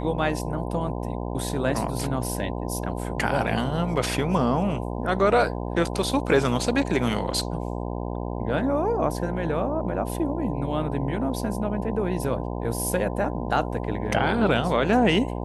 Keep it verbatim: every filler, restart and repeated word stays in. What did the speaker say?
mas não tão antigo. O Silêncio dos Pronto. Inocentes. É um filme bom. Caramba, filmão. Agora eu tô surpreso, eu não sabia que ele ganhou o Oscar. Ganhou o Oscar de melhor, melhor filme no ano de mil novecentos e noventa e dois. Olha, eu sei até a data que ele ganhou. Caramba, olha aí.